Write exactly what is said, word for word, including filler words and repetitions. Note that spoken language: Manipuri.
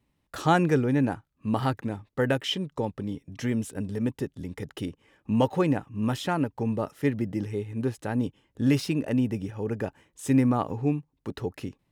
ꯈꯥꯟꯒ ꯂꯣꯏꯅꯅ ꯃꯍꯥꯛꯅ ꯄ꯭ꯔꯣꯗꯛꯁꯟ ꯀꯝꯄꯅꯤ ꯗ꯭ꯔꯤꯝꯖ ꯑꯟꯂꯤꯃꯤꯇꯦꯗ ꯂꯤꯡꯈꯠꯈꯤ꯫ ꯃꯈꯣꯏꯅ ꯃꯁꯥꯅ ꯀꯨꯝꯕ ꯐꯤꯔ ꯚꯤ ꯗꯤꯜ ꯍꯦ ꯍꯤꯟꯗꯨꯁꯇꯥꯅꯤ ꯂꯤꯁꯤꯡ ꯑꯅꯤꯗꯒꯤ ꯍꯧꯔꯒ ꯁꯤꯅꯦꯃꯥ ꯑꯍꯨꯝ ꯄꯨꯊꯣꯛꯈꯤ꯫